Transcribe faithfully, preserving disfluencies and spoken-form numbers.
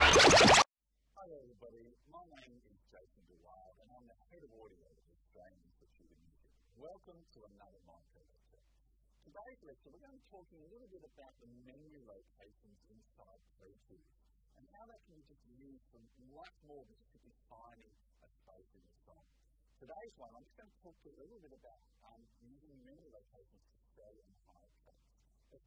Hi everybody, my name is Jason DeWild and I'm the head of audio at the Australian Institute of Music. Welcome to another micro lecture. Today's lecture we're going to be talking a little bit about the menu locations inside Pro Tools and how that can be just used for much more than just defining a space in the song. Today's one, I'm just going to talk to you a little bit about um, using menu locations to stay in higher cuts. But